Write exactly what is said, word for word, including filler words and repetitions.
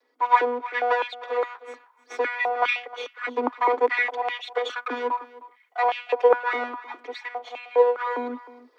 One for most plants, certain leaves have been planted out in a special garden, and after the one after some years grown,